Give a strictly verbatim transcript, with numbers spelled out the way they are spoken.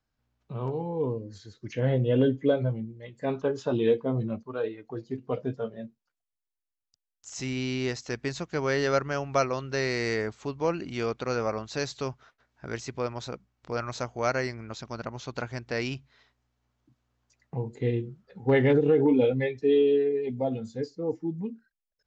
Oh, se escucha genial el plan. A mí me encanta salir a caminar por ahí, a cualquier parte también. Sí, este, pienso que voy a llevarme un balón de fútbol y otro de baloncesto. A ver si podemos a- ponernos a jugar y nos encontramos otra gente ahí. Ok, ¿juegas regularmente baloncesto o fútbol?